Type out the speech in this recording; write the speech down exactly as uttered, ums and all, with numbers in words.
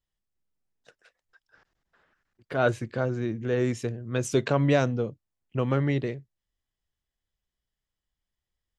Casi, casi le dice, me estoy cambiando, no me mire.